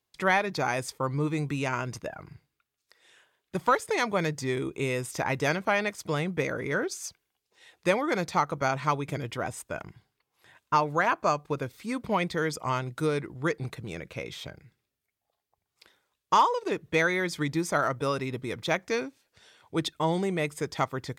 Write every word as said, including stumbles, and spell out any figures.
strategize for moving beyond them. The first thing I'm going to do is to identify and explain barriers. Then we're going to talk about how we can address them. I'll wrap up with a few pointers on good written communication. All of the barriers reduce our ability to be objective, which only makes it tougher to